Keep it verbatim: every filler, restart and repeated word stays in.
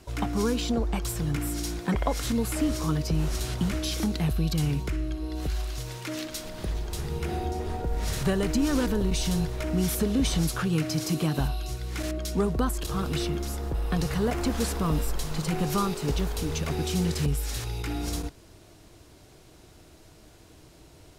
Operational excellence and optimal sea quality each and every day. The Ladia revolution means solutions created together, robust partnerships, and a collective response to take advantage of future opportunities.